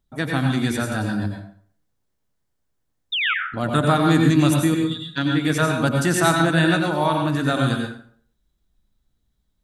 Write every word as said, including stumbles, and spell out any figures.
क्या फैमिली के साथ जाना है? वाटर पार्क में इतनी मस्ती होती है फैमिली के साथ, बच्चे साथ में रहे ना तो और मजेदार हो जाता है।